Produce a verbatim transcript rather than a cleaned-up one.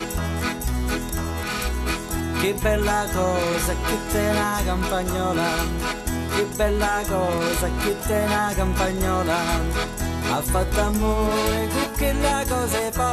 Che bella cosa che te una campagnola, che bella cosa che te una campagnola, ha fatto amore con quella cosa.